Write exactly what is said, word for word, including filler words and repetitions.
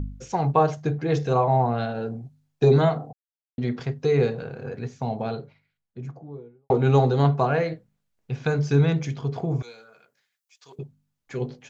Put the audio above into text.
cent balles, s'il te plaît, je te la rends euh, demain. Il lui prêtait euh, les cent balles. Et du coup, euh, le lendemain, pareil. Et fin de semaine, tu te retrouves, euh, tu te, tu re- tu